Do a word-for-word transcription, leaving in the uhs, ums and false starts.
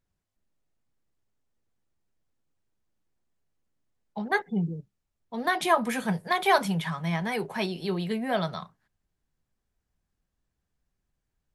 哦，那挺多。哦，那这样不是很，那这样挺长的呀，那有快一有一个月了呢。